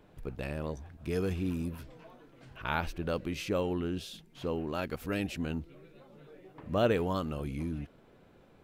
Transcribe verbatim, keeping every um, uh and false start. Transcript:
But Dan'll give a heave, hoisted up his shoulders, so like a Frenchman, but it wasn't no use.